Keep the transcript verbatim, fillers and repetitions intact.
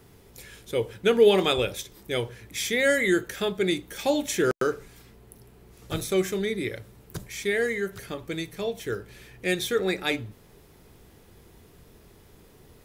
So number one on my list, you know, share your company culture on social media. Share your company culture, and certainly I